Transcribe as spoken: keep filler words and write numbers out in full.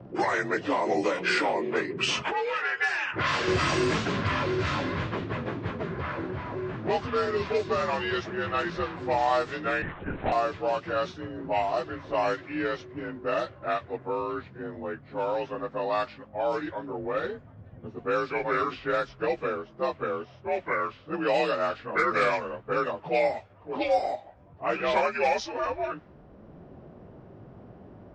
Ryan McDonald and Sean Mapes. Welcome in to the Bullpen on E S P N ninety-seven point five and ninety-two point five, broadcasting live inside E S P N Bet at LaBerge in Lake Charles. N F L action already underway as the Bears go Bears, Jacks go Bears, tough Bears, go Bears. I think we all got action on Bear down, right Bear down, claw, claw. I know. Sean, you also have one?